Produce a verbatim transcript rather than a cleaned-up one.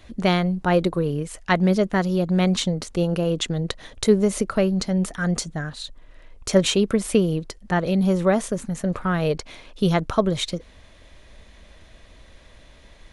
then, by degrees, admitted that he had mentioned the engagement to this acquaintance and to that, till she perceived that in his restlessness and pride he had published it.